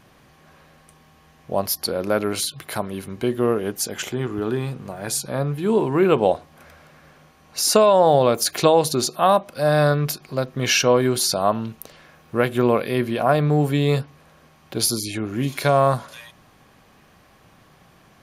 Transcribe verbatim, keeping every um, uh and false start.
Once the letters become even bigger, it's actually really nice and view readable. So let's close this up and let me show you some regular A V I movie. This is Eureka.